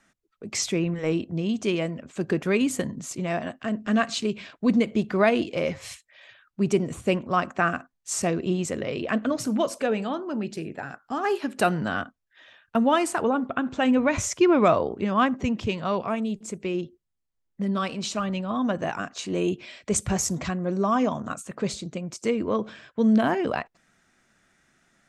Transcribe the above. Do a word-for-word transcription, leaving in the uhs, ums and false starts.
extremely needy, and for good reasons, you know, and, and, and actually, wouldn't it be great if we didn't think like that so easily? And, and also, what's going on when we do that? I have done that. And why is that? Well, I'm I'm playing a rescuer role. You know, I'm thinking, oh, I need to be the knight in shining armor that actually this person can rely on. That's the Christian thing to do. Well, well, no,